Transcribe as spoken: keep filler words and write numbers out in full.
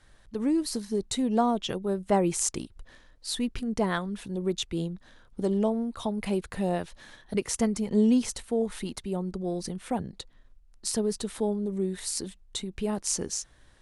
The roofs of the two larger were very steep, sweeping down from the ridge beam with a long concave curve and extending at least four feet beyond the walls in front, so as to form the roofs of two piazzas.